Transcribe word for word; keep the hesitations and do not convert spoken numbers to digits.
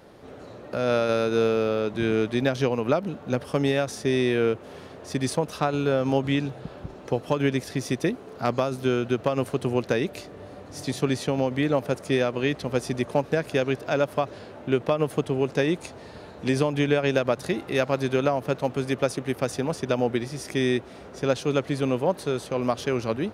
euh, d'énergie renouvelable. La première, c'est euh, des centrales mobiles pour produire l'électricité à base de, de panneaux photovoltaïques. C'est une solution mobile en fait, qui abrite, en fait, c'est des conteneurs qui abritent à la fois le panneau photovoltaïque, les onduleurs et la batterie. Et à partir de là, en fait, on peut se déplacer plus facilement. C'est de la mobilité, c'est la chose la plus innovante sur le marché aujourd'hui.